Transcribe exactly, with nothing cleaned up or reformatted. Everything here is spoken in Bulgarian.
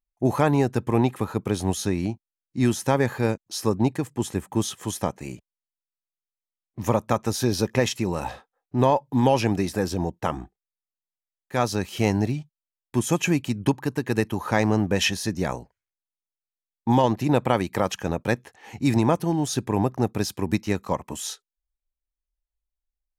Уханията проникваха през носа й и оставяха сладникав послевкус в устата й. Вратата се е заклещила, но можем да излезем оттам, каза Хенри, посочвайки дупката, където Хаймън беше седял. Монти направи крачка напред и внимателно се промъкна през пробития корпус.